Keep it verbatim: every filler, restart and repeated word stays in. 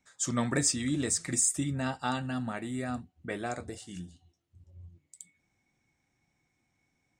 Su nombre civil es Cristina Ana María Velarde Gil.